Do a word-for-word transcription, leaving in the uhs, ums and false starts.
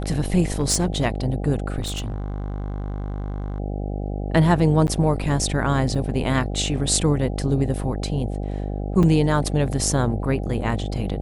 of a faithful subject and a good Christian. And having once more cast her eyes over the act, she restored it to Louis the Fourteenth, whom the announcement of the sum greatly agitated.